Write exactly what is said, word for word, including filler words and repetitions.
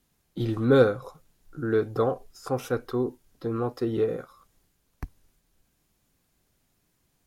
Il meurt le dans son château de Manteyer.